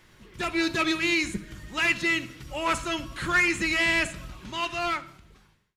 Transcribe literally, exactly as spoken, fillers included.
W W E's legend, awesome, crazy ass mother